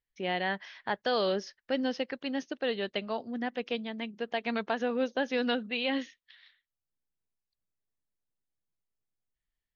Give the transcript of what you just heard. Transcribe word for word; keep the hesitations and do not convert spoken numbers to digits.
beneficiar a, a todos. Pues no sé qué opinas tú, pero yo tengo una pequeña anécdota que me pasó justo hace unos días.